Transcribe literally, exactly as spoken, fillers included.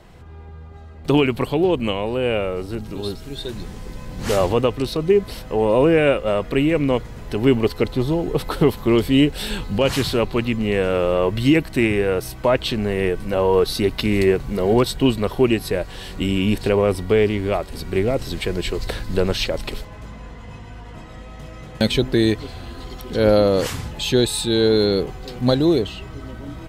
Доволі прохолодно, але плюс, плюс один. Да, вода плюс один, але приємно виброс кортизолу в крові, бачиш подібні об'єкти, спадщини, ось які ось тут знаходяться, і їх треба зберігати, зберігати, звичайно, що для нащадків. Якщо ти е, щось е, малюєш,